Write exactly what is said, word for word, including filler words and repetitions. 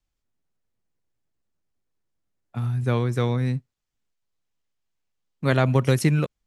À, rồi rồi, gọi là một lời xin lỗi,